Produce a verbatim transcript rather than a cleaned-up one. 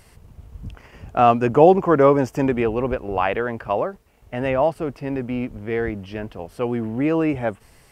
Um, the golden Cordovans tend to be a little bit lighter in color, and they also tend to be very gentle. So we really have